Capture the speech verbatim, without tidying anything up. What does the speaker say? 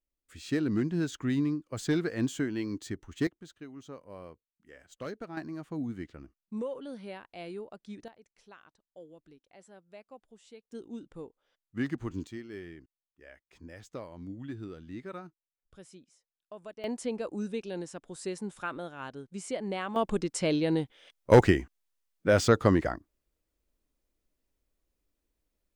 officielle myndighedsscreening og selve ansøgningen til projektbeskrivelser og ja, støjberegninger for udviklerne. Målet her er jo at give dig et klart overblik. Altså, hvad går projektet ud på? Hvilke potentielle ja, knaster og muligheder ligger der? Præcis. Og hvordan tænker udviklerne sig processen fremadrettet? Vi ser nærmere på detaljerne. Okay, lad os så komme i gang.